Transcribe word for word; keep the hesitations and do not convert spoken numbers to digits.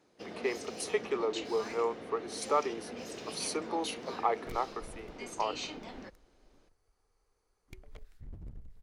became particularly well known for his studies of symbols and iconography in art.